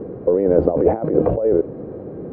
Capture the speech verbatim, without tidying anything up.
arenas. I'll be happy to play the